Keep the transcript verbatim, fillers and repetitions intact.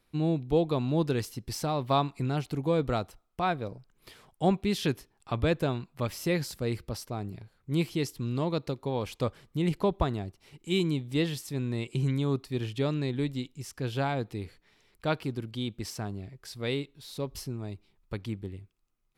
Ему Бога мудрости писал вам и наш другой брат Павел. Он пишет об этом во всех своих посланиях. В них есть много такого, что нелегко понять, и невежественные и неутвержденные люди искажают их, как и другие писания, к своей собственной погибели.